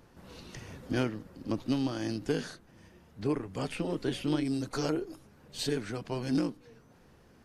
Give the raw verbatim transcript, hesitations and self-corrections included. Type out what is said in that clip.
Մեր մտնում է այնտեղ, դուռը բացում, տեսնում է իմ նկարը սև ժապավենով,